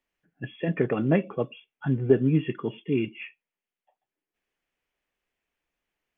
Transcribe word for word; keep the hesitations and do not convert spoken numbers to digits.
is centered on nightclubs and the musical stage.